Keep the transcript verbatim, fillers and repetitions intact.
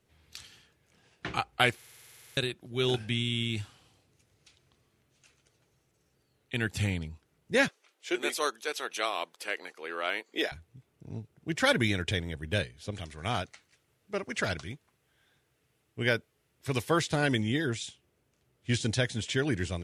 I, I think that it will be entertaining. Yeah, should be. That's our that's our job, technically, right? Yeah, we try to be entertaining every day. Sometimes we're not, but we try to be. We got, for the first time in years, Houston Texans cheerleaders on